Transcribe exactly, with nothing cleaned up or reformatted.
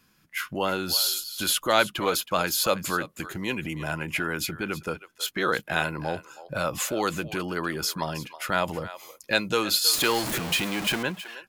was described to us by Subvert, the community manager, as a bit of the spirit animal uh, for the delirious mind traveler. And those still continue to mint.